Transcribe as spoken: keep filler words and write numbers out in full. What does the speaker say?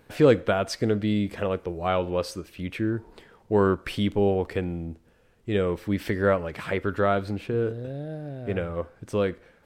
I feel like that's going to be kind of like the Wild West of the future, where people can, you know, if we figure out like hyperdrives and shit, yeah. you know, it's like,